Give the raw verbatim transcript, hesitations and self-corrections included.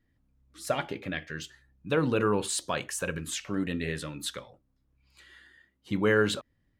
socket connectors. They're literal spikes that have been screwed into his own skull. He wears